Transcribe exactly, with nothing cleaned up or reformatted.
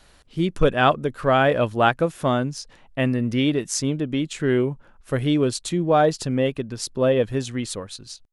He put out the cry of lack of funds, and indeed it seemed to be true, for he was too wise to make a display of his resources.